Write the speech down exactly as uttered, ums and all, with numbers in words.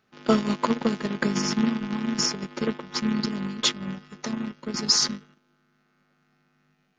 Aba bakobwa bagaragaza zimwe mu mpamvu zibatera kubyina imbyino nyinshi umuntu afata nk'urukozasoni